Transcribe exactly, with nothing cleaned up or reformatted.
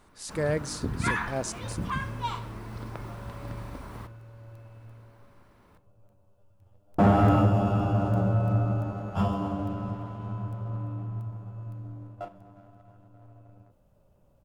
Skaggs, so pass this.